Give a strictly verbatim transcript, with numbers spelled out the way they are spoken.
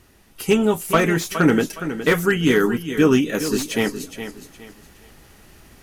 King of Fighters tournament every year with Billy as his champion.